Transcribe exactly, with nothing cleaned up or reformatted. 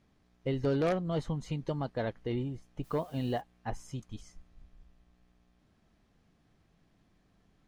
El dolor no es un síntoma característico en la ascitis.